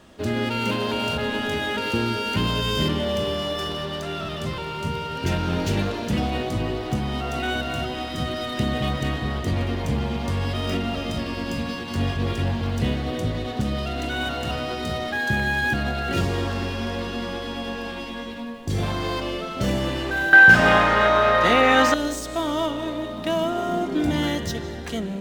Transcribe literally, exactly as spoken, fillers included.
There's a spark of magic in